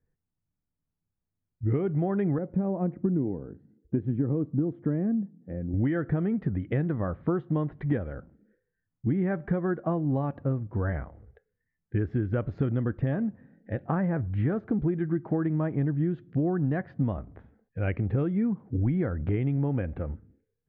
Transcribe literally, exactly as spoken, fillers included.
Good morning, reptile entrepreneurs. This is your host, Bill Strand, and we are coming to the end of our first month together. We have covered a lot of ground. This is episode number ten, and I have just completed recording my interviews for next month. And I can tell you, we are gaining momentum.